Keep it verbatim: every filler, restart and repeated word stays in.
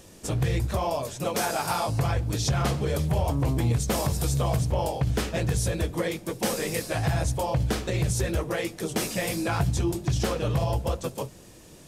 Some big cars, no matter how bright we shine, we're far from being stars. The stars fall and disintegrate before they hit the asphalt. They incinerate, cause we came not to destroy the law, but to fulfill.